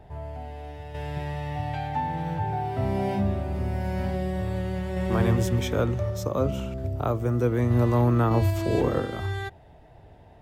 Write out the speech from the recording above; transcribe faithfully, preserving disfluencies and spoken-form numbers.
My name is Michel Saar. I've been living alone now for